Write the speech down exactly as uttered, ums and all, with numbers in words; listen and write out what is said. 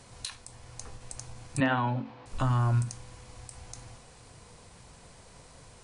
Now, um,